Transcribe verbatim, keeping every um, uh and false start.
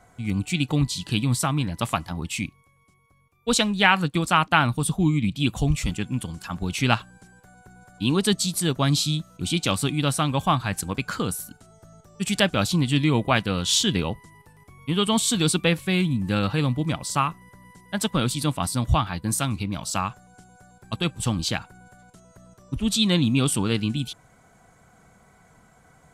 远距离攻击可以用上面两招反弹回去，或像压着丢炸弹或是护宇履地的空拳就那种弹不回去啦。也因为这机制的关系，有些角色遇到上个幻海整个被克死。最具代表性的就是六怪的噬流，原作中噬流是被飞影的黑龙波秒杀，但这款游戏中反而是用幻海跟伤影可以秒杀。哦，对，补充一下，辅助技能里面有所谓的灵力体。